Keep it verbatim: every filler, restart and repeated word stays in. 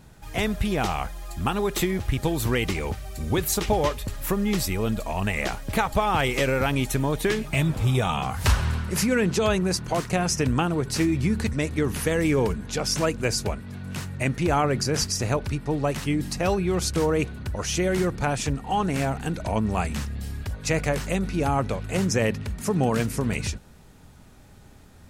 M P R, Manawatu People's Radio, with support from New Zealand On Air. Ka pai Irarangi Tamotu, M P R. If you're enjoying this podcast in Manawatu, you could make your very own, just like this one. M P R exists to help people like you tell your story or share your passion on air and online. Check out m p r dot n z for more information.